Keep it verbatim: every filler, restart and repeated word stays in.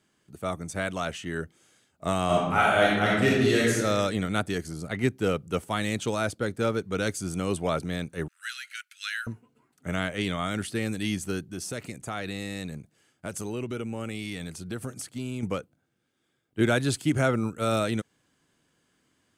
the Falcons had last year. Um, I, I get the X, uh, you know, not the X's. I get the the financial aspect of it, but X's and O's wise, man, a really good player. And I, you know, I understand that he's the the second tight end, and that's a little bit of money, and it's a different scheme. But dude, I just keep having, uh, you know,